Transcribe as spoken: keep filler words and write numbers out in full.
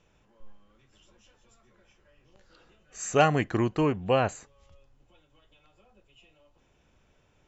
самый крутой бас